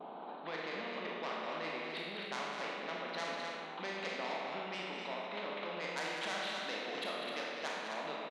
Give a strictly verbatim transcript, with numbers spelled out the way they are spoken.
Với cái mức hiệu quả nó lên đến chín mươi tám phẩy năm phần trăm. Bên cạnh đó, Hưng Mi cũng có tích hợp công nghệ iCharge để hỗ trợ cho việc giảm nó được